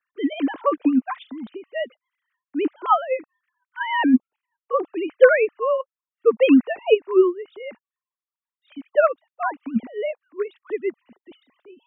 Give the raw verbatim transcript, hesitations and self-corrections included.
in a hulking fashion, she said, "Miss Harlow, I am awfully sorry for, for being so hateful this year." She stopped, biting her lip, which quivered suspiciously.